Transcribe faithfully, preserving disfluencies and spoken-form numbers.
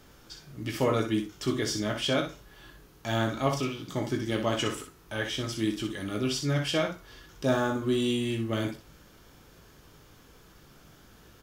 Before that we took a snapshot, and after completing a bunch of actions we took another snapshot. Then we went